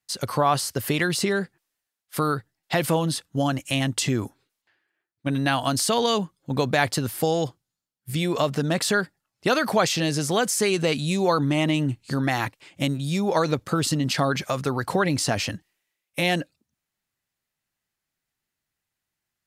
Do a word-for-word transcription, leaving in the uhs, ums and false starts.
across the faders here for headphones one and two. I'm going to now unsolo. We'll go back to the full view of the mixer. The other question is, is let's say that you are manning your Mac and you are the person in charge of the recording session. And